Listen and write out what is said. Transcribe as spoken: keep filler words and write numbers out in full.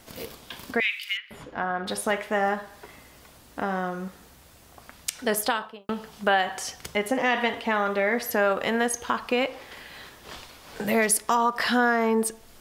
grandkids, um, just like the um, the stocking, but it's an advent calendar. So in this pocket, there's all kinds